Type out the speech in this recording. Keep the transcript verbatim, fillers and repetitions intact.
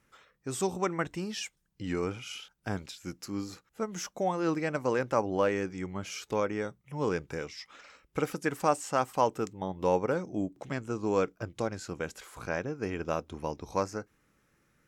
Eu sou o Ruben Martins e hoje, antes de tudo, vamos com a Liliana Valente à boleia de uma história no Alentejo. Para fazer face à falta de mão de obra, o comendador António Silvestre Ferreira, da herdade do Val do Rosa,